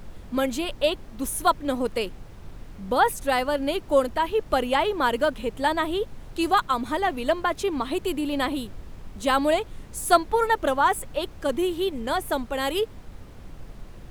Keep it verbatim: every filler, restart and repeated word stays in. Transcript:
म्हणजे एक दुःस्वप्न होते. बस ड्रायव्हरने कोणताही पर्यायी मार्ग घेतला नाही किंवा आम्हाला विलंबाची माहिती दिली नाही, ज्यामुळे संपूर्ण प्रवास एक कधीही न संपणारी